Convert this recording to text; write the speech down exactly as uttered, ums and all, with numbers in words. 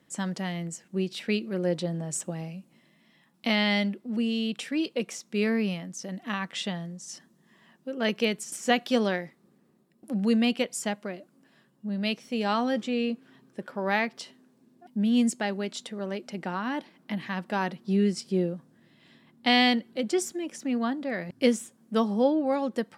sometimes we treat religion this way. And we treat experience and actions like it's secular. We make it separate. We make theology the correct means by which to relate to God and have God use you. And it just makes me wonder, is the whole world dep-